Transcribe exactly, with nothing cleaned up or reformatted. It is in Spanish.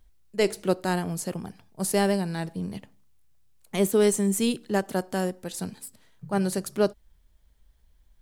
de explotar a un ser humano, o sea, de ganar dinero. Eso es en sí la trata de personas, cuando se explota.